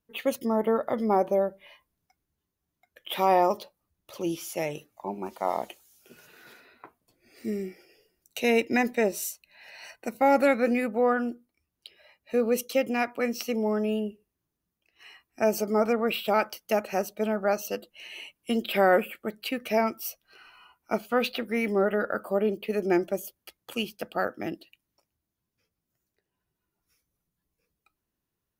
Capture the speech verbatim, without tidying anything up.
with murder of mother, child, police say. Oh my God. Hmm. Okay, Memphis. The father of the newborn who was kidnapped Wednesday morning as the mother was shot to death has been arrested and charged with two counts of first-degree murder, according to the Memphis Police Department.